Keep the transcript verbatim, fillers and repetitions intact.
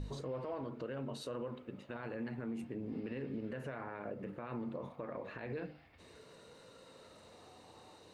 بص، هو طبعا الطريقه مؤثره برضه في الدفاع، لان احنا مش بن- بن- بندافع دفاع متاخر او حاجه.